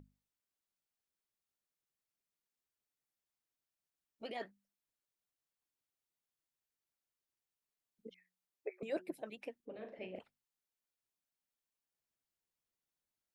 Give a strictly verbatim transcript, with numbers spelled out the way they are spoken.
بجد؟ نيويورك في امريكا ولا متهيألي؟